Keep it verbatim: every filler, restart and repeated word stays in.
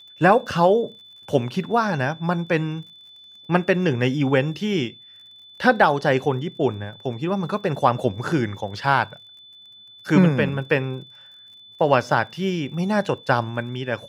แล้วเขาผมคิดว่านะมันเป็นมันเป็นหนึ่งในอีเวนท์ที่ถ้าเดาใจคนญี่ปุ่นนะผมคิดว่ามันก็เป็นความขมขื่นของชาติคือมันเป็นมันเป็นประวัติศาสตร์ที่ไม่น่าจดจำมันมีแต่